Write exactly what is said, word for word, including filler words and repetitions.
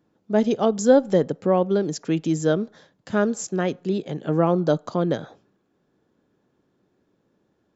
but he observed that the problem is criticism comes nightly and around the corner